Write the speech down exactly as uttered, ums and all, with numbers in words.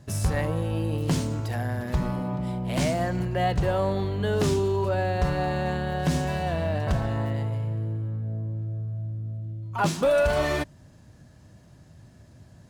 the same time, and I don't know why. I burn